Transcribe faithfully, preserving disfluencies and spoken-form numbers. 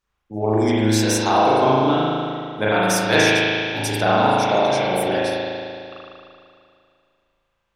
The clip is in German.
Voluminöses Haar bekommt man, wenn man es wäscht und sich danach statisch auflädt.